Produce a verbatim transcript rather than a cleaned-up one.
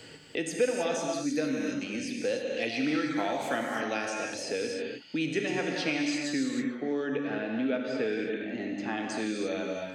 It's been a while since we've done one of these, but as you may recall from our last episode, we didn't have a chance to record a new episode in time to uh,